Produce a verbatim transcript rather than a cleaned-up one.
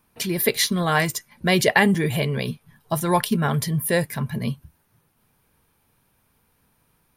A fictionalized Major Andrew Henry of the Rocky Mountain Fur Company.